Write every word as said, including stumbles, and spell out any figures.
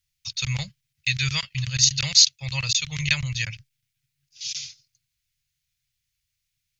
appartement et devint une résidence pendant la Seconde Guerre mondiale.